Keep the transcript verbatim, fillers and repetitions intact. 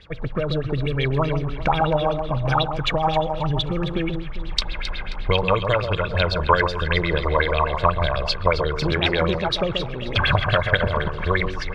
Where there could be a running dialogue about the trial on his Twitter feed? Well, no president has embraced the media the way Donald Trump has, whether it's video or tweets.